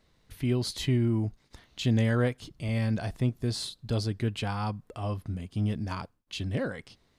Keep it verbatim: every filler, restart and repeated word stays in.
feels too generic, and I think this does a good job of making it not generic.